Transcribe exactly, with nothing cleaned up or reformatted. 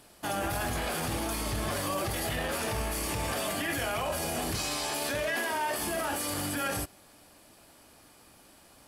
You know, they are just, just